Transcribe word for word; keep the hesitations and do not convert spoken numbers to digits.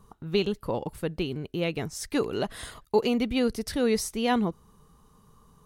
villkor och för din egen skull. Och Indie Beauty tror ju stenhårt